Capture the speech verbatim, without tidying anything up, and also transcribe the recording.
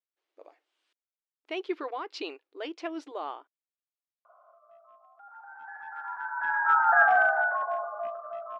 Bye-bye. Thank you for watching Lehto's Law.